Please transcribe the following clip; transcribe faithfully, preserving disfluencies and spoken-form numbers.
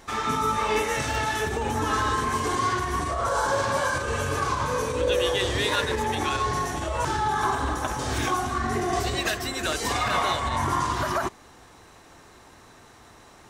요즘 이게 유행하는 춤인가요? 찐이다 찐이다 찐이다.